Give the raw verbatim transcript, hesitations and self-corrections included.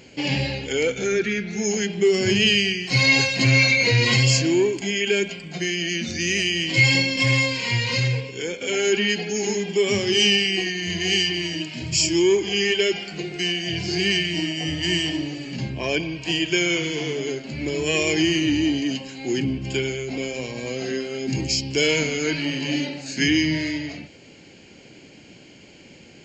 قريب وبعيد شوقي لك بيزيد، قريب وبعيد شوقي لك بيزيد، عندي لك مواعيد وانت معايا مش داري فين.